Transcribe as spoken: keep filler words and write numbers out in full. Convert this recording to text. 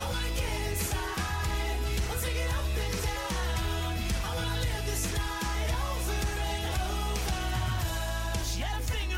I wanna get inside, I'll take it up and down. I wanna live this night over and over. She had a finger